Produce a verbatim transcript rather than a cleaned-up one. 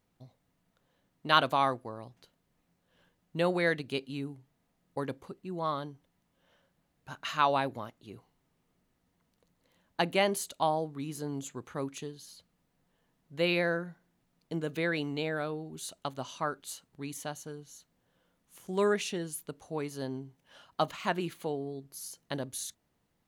Not of our world. Nowhere to get you or to put you on, but how I want you. Against all reason's reproaches, there, in the very narrows of the heart's recesses, flourishes the poison of heavy folds and obscure